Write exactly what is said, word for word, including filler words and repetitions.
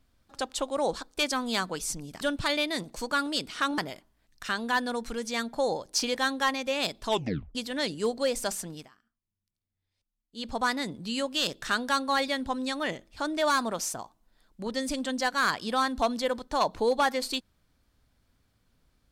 접촉으로 확대 정의하고 있습니다. 기존 판례는 구강 및 항만을 강간으로 부르지 않고 질강간에 대해 더 기준을 요구했었습니다. 이 법안은 뉴욕의 강간과 관련 법령을 현대화함으로써 모든 생존자가 이러한 범죄로부터 보호받을 수 있